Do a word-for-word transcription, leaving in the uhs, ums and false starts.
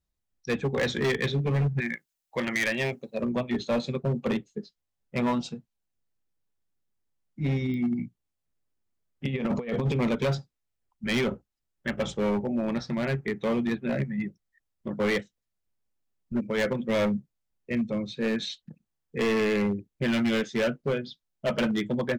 De hecho, pues, eso- esos problemas de- con la migraña me empezaron cuando yo estaba haciendo como pre en once y, y yo no podía continuar la clase. Me iba. Me pasó como una semana que todos los días me daba y me iba. No podía, no podía controlar. Entonces, eh, en la universidad, pues aprendí como que